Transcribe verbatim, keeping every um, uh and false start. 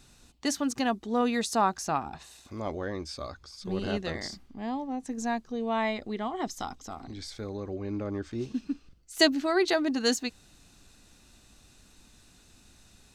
This one's going to blow your socks off. I'm not wearing socks, so Me what happens? either. Well, that's exactly why we don't have socks on. You just feel a little wind on your feet? So before we jump into this week...